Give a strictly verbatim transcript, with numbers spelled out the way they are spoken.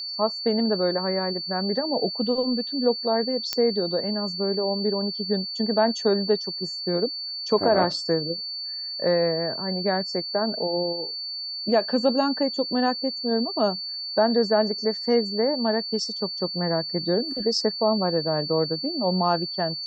Fas benim de böyle hayalimden biri ama okuduğum bütün bloglarda hep şey diyordu, en az böyle on bir on iki gün. Çünkü ben çölü de çok istiyorum. Çok Aha. araştırdım. Ee, hani gerçekten o ya Casablanca'yı çok merak etmiyorum ama ben de özellikle Fez'le Marrakeş'i çok çok merak ediyorum. Bir de Şefuan var herhalde orada, değil mi? O mavi kent.